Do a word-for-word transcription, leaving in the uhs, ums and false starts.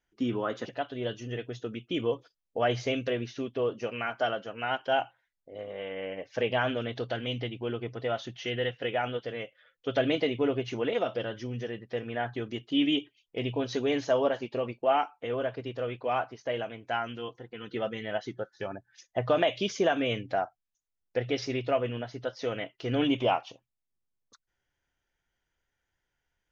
Hai cercato di raggiungere questo obiettivo o hai sempre vissuto giornata alla giornata, eh, fregandone totalmente di quello che poteva succedere, fregandotene totalmente di quello che ci voleva per raggiungere determinati obiettivi e di conseguenza ora ti trovi qua e ora che ti trovi qua ti stai lamentando perché non ti va bene la situazione? Ecco, a me chi si lamenta perché si ritrova in una situazione che non gli piace,